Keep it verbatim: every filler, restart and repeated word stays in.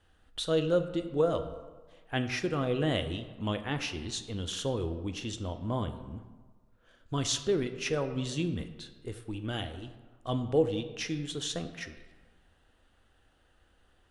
'Cause I loved it well, and should I lay my ashes in a soil which is not mine, my spirit shall resume it, if we may, unbodied choose a sanctuary.